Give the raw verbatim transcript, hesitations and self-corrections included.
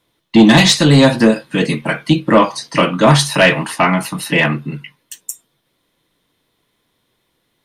Dy nijssteleafde wurdt yn praktyk brocht troch it gastfrij ûntfangen fan frjemden.